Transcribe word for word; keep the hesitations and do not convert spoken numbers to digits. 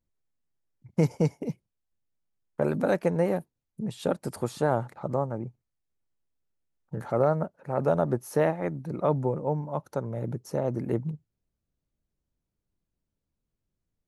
خلي بالك ان هي مش شرط تخشها الحضانة دي. الحضانة الحضانة بتساعد الأب والأم أكتر ما هي بتساعد الابن.